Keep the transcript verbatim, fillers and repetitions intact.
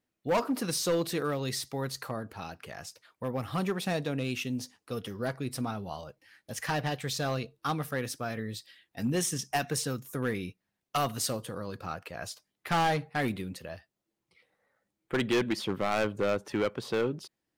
Welcome to the Sold Too Early Sports Card Podcast, where one hundred percent of donations go directly to my wallet. That's Kai Patricelli, I'm Afraid of Spiders, and this is episode three of the Sold Too Early Podcast. Kai, how are you doing today? Pretty good. We survived uh, two episodes.